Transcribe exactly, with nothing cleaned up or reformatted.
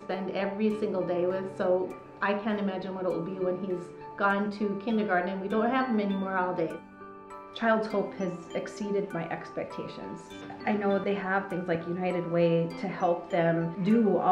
spend every single day with. So I can't imagine what it will be when he's gone to kindergarten and we don't have him anymore all day. Child's Hope has exceeded my expectations. I know they have things like United Way to help them do all